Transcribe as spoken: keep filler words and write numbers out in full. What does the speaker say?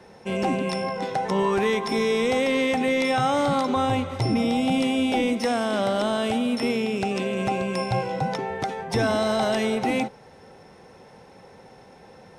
ওরে কে রে আমায় নিয়ে যাই রে যাই রে।